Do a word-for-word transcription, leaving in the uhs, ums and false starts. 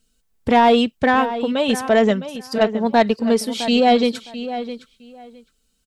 pra ir pra comer isso. Por exemplo, se tu tiver com vontade de comer sushi, a gente